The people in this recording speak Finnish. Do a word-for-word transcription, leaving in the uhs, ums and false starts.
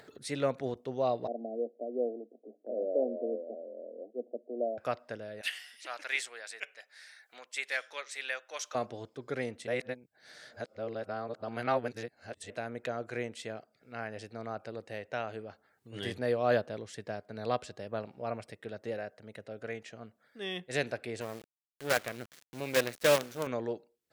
Silloin on puhuttu vaan varmaan jostain joulupukista ja tontuista, jotka tulee kattelee ja saat risuja sitten. Mutta siitä ei ole, sille ei ole koskaan puhuttu Grinch. Ei että ollaan nauventti sitä, mikä on Grinch ja näin. Ja sitten ne on ajatellut, että hei, tää on hyvä. Mutta niin. Ne ei ole ajatellut sitä, että ne lapset ei varmasti kyllä tiedä, että mikä toi Grinch on. Niin. Ja sen takia se on hyökännyt. Mun mielestä se on, se on ollut